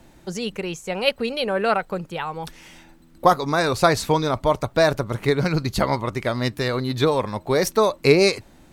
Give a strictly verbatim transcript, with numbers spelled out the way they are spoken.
Così, Christian, e quindi noi lo raccontiamo. Qua ormai lo sai, sfondi una porta aperta perché noi lo diciamo praticamente ogni giorno, questo, e